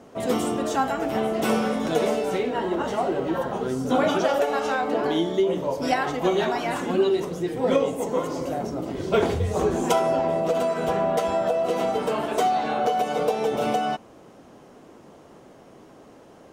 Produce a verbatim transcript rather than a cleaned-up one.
Tu veux que je peux te chanter en même temps? C'est dans les majeurs, le mieux. Oui, moi j'ai fait le majeur. Mais il l'est. Hier, j'ai fait le voyage. Oui, non, mais c'est des fois.